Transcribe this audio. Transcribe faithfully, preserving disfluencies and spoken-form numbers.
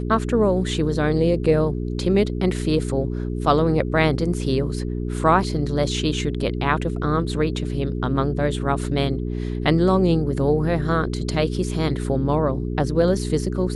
After all, she was only a girl, timid and fearful, following at Brandon's heels, frightened lest she should get out of arm's reach of him among those rough men, and longing with all her heart to take his hand for moral as well as physical